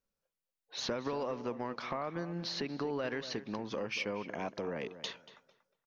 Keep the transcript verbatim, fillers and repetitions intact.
Several of the more common single-letter signals are shown at the right.